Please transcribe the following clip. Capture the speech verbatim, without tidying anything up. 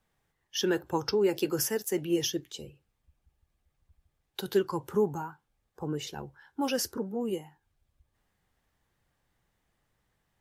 Szymek poczuł, jak jego serce bije szybciej. To tylko próba, pomyślał. Może spróbuję.